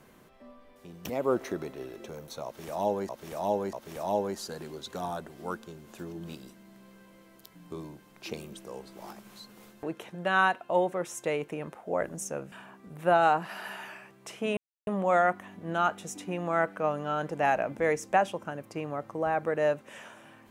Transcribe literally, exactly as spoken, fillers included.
He never attributed it to himself. He always, he always, he always said it was God working through me who changed those lives. We cannot overstate the importance of the teamwork, not just teamwork, going on to that, a very special kind of teamwork, collaborative,